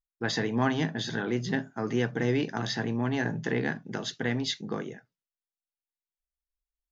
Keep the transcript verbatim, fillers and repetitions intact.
La cerimònia es realitza el dia previ a la cerimònia d'entrega dels Premis Goya.